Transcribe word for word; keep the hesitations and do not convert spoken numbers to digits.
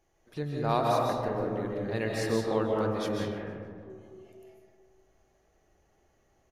Flynn laughs at the verdict and its so-called punishment.